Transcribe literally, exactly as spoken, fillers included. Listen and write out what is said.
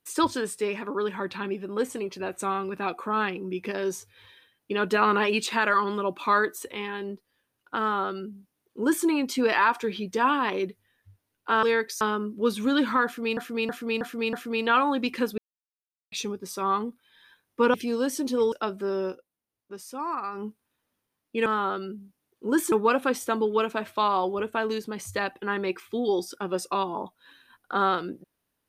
still to this day have a really hard time even listening to that song without crying because, you know, Del and I each had our own little parts, and um, listening to it after he died, uh, lyrics um, was really hard for me, for me, for me, for me, for me, not only because we had a connection with the song, but if you listen to the of the the song, you know, um, listen to what if I stumble, what if I fall, what if I lose my step and I make fools of us all. Um,